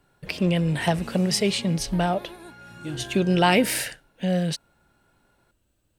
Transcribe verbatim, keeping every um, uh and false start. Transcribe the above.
Looking and have conversations about yeah. student life. Uh,